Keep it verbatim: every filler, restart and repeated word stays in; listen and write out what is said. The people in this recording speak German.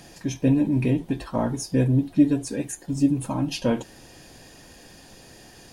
Des gespendeten Geldbetrages werden Mitglieder zu exklusiven Veranstaltungen